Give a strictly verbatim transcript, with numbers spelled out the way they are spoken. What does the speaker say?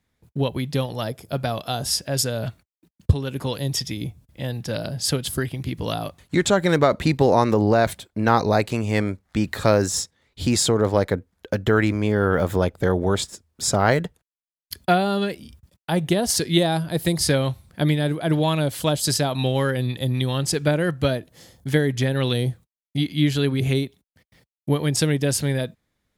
what we don't like about us as a political entity. And uh, so it's freaking people out. You're talking about people on the left not liking him because he's sort of like a, a dirty mirror of like their worst side? Um, I guess, so. yeah, I think so. I mean, I'd, I'd want to flesh this out more and, and nuance it better, but very generally, usually we hate when, when somebody does something that